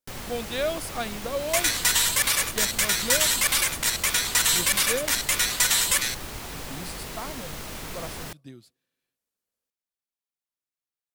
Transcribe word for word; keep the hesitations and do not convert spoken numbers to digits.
com Deus ainda hoje. E é que nós lemos nesse texto. Isso está, né, no coração de Deus.